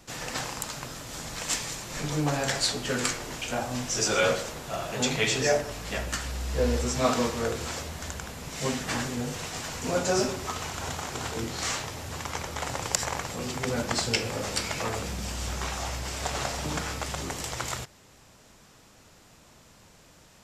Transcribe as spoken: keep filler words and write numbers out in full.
We might have to switch over to that one. Is it a uh, education? Yeah. Yeah. Yeah, it does not look right. What, what does it? We'll have to switch it over.